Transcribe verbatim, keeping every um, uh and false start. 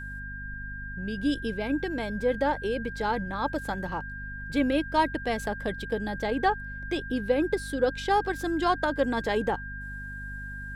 मिगी event manager दा एह् बिचार नापसंद हा जे में घट्ट पैसा खर्च करना चाहिदा ते इवेंट सुरक्षा पर समझौता करना चाहिदा।